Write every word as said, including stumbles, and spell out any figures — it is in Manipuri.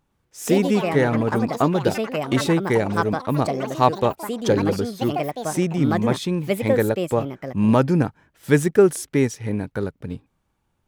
ꯁꯤꯗꯤ ꯀꯌꯥꯃꯔꯨꯝ ꯑꯃꯗ ꯏꯁꯩ ꯀꯌꯥꯃꯔꯨꯝ ꯑꯃ ꯍꯥꯞꯄ ꯆꯜꯂꯕꯁꯨ, ꯁꯤꯗꯤ ꯃꯁꯤꯡ ꯍꯦꯟꯒꯠꯂꯛꯄ ꯃꯗꯨꯅ ꯐꯤꯖꯤꯀꯦꯜ ꯁ꯭ꯄꯦꯁ ꯍꯦꯟꯅ ꯀꯜꯂꯛꯄꯅꯤ꯫